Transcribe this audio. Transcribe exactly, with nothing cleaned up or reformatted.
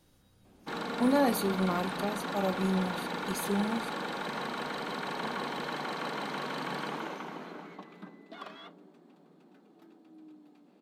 Una de sus marcas para vinos y zumos